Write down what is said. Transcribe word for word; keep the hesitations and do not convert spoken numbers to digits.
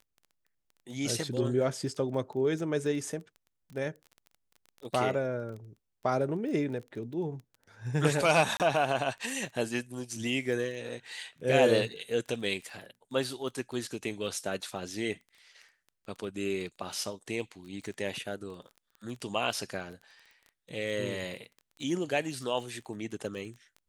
E isso Antes é de bom. dormir eu assisto alguma coisa, mas aí sempre, né, O quê? para, para no meio, né? Porque eu durmo. Às vezes não desliga, né? Cara, É, eu também, cara. Mas outra coisa que eu tenho gostado de fazer pra poder passar o tempo e que eu tenho achado muito massa, cara, hum, é ir em lugares novos de comida também.